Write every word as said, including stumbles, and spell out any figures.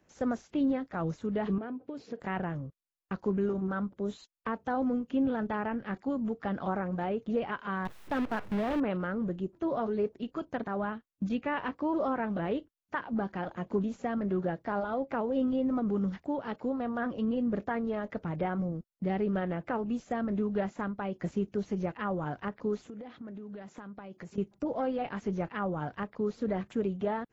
semestinya kau sudah mampus sekarang. Aku belum mampus, atau mungkin lantaran aku bukan orang baik. Yaa, tampaknya memang begitu. Olip ikut tertawa. Jika aku orang baik, tak bakal aku bisa menduga kalau kau ingin membunuhku. Aku memang ingin bertanya kepadamu, dari mana kau bisa menduga sampai ke situ? Sejak awal aku sudah menduga sampai ke situ. Oh ya, sejak awal aku sudah curiga,